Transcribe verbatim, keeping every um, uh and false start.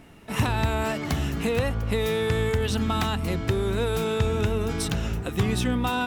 Here's my boots. These are my